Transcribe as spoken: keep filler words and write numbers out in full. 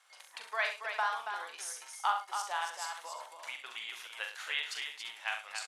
to break the boundaries of the status quo. We believe that creativity happens